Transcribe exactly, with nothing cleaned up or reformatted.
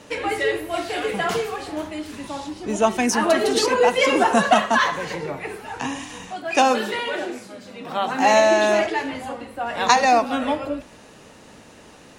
Moi, je, moi, je fais des services, moi, je suis montée, je suis descendue chez moi. Les enfants, ils ont ah, tout touché partout. Top. Bravo. Euh, alors.